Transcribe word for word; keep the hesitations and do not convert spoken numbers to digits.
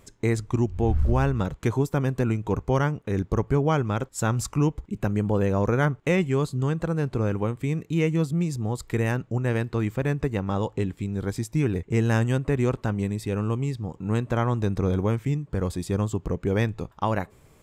es Grupo Walmart, que justamente lo incorporan el propio Walmart, Sam's Club y también Bodega Aurrerá. Ellos no entran dentro del Buen Fin y ellos mismos crean un evento diferente llamado El Fin Irresistible. El año anterior también hicieron lo mismo, no entraron dentro del Buen Fin, pero se hicieron su propio evento. Ahora,